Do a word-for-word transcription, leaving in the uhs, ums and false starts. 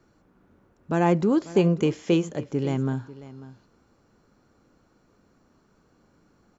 But I do think they face a dilemma.